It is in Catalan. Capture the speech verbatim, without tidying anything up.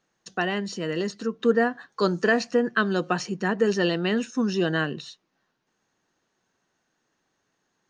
La transparència de l'estructura contrasten amb l'opacitat dels elements funcionals.